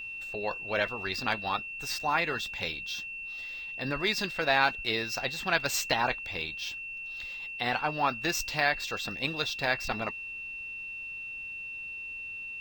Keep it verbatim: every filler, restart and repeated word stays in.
for whatever reason, I want the sliders page. And the reason for that is I just want to have a static page. And I want this text or some English text. I'm going to